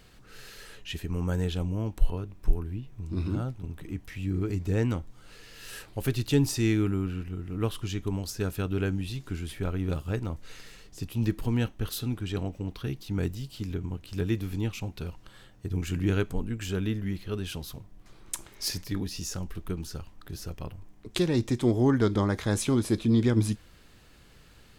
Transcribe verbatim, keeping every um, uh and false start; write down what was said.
j'ai fait mon manège à moi en prod pour lui. Voilà, mm-hmm. donc, et puis euh, Eden. En fait, Étienne, c'est le, le, le, lorsque j'ai commencé à faire de la musique, que je suis arrivé à Rennes, c'est une des premières personnes que j'ai rencontrées qui m'a dit qu'il, qu'il allait devenir chanteur. Et donc, je lui ai répondu que j'allais lui écrire des chansons. C'était aussi simple comme ça, que ça, pardon. Quel a été ton rôle dans la création de cet univers musical ?